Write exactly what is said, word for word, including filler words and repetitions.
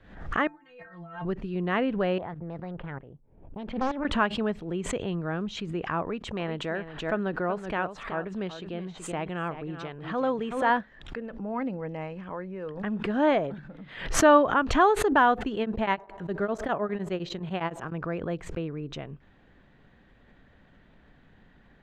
I'm Renee Erlaub with the United Way of Midland County. And today we're talking with Lisa Ingram. She's the outreach manager, manager from the Girl from Scouts, the Girl Heart of Michigan, Michigan Saginaw, Saginaw region. region. Hello, Lisa. Hello. Good morning, Renee. How are you? I'm good. So um, tell us about the impact the Girl Scout organization has on the Great Lakes Bay region.